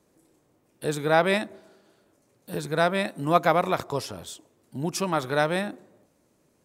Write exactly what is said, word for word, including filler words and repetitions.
Es grave, es grave no acabar las cosas, mucho más grave